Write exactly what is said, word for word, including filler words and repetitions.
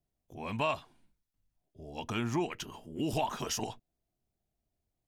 滚吧！我跟弱者无话可说。